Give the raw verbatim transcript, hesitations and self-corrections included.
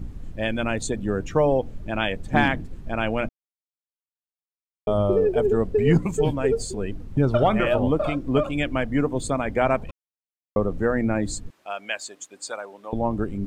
And then I said, you're a troll, and I attacked, and I went uh, after a beautiful night's sleep. Yes, wonderful. And looking, looking at my beautiful son, I got up and wrote a very nice uh, message that said, I will no longer engage.